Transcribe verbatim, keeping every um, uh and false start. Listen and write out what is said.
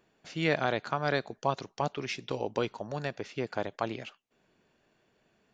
Fie are camere cu patru paturi și două băi comune pe fiecare palier.